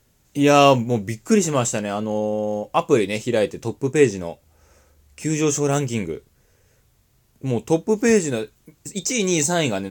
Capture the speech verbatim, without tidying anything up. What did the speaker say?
いやー、もうびっくりしましたね。あのー、アプリね、開いてトップページの急上昇ランキング。もうトップページのいちい、にい、さんいがね、